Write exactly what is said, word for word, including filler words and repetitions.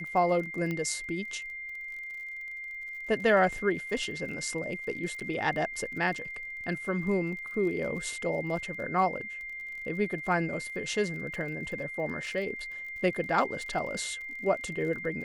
followed Glinda's speech, that there are three fishes in this lake that used to be adepts at magic, and from whom Coo ee oh stole much of her knowledge. If we could find those fishes and return them to their former shapes, they could doubtless tell us what to do to bring